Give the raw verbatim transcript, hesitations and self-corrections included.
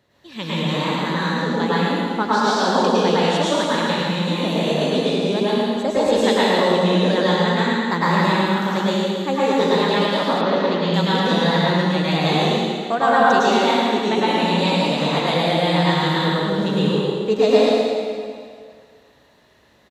Hàng giả mười bảy hoặc sở hữu mười bảy số mặt hàng nhãn lệ để kinh doanh sẽ thực hiện phạt tù như là năm tạm giam công ty hay là tạm giam kết hợp với việc cấm như là năm ngày lễ. Hội đồng chỉ ra việc bán hàng giả là là là là là là là là là là là là là là là